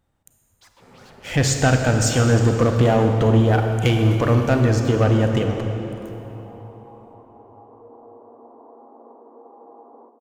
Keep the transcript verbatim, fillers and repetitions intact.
Gestar canciones de propia autoría e impronta les llevaría tiempo.